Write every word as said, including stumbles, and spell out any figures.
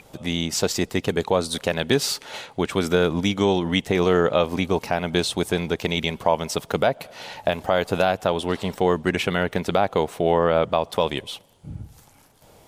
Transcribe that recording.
the Société Québécoise du Cannabis, which was the legal retailer of legal cannabis within the Canadian province of Quebec. And prior to that, I was working for British American Tobacco for uh, about twelve years.